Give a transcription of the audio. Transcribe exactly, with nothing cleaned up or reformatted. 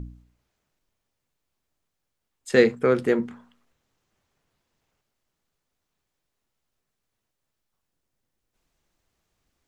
Sí, todo el tiempo.